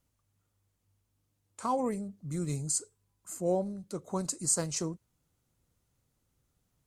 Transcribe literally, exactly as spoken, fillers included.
Towering buildings form the quintessential